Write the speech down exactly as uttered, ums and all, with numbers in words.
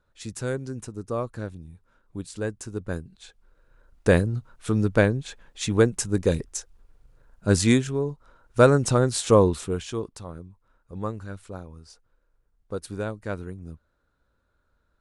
She turned into the dark avenue, which led to the bench. Then, from the bench, she went to the gate. As usual, Valentine strolled for a short time among her flowers, but without gathering them.